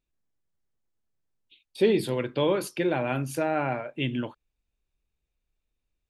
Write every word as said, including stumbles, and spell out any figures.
Sí, sobre todo es que la danza en lo